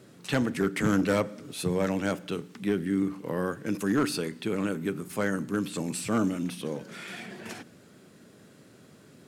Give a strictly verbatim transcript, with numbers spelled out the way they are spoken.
temperature turned up, so I don't have to give you, or and for your sake too, I don't have to give the fire and brimstone sermon. So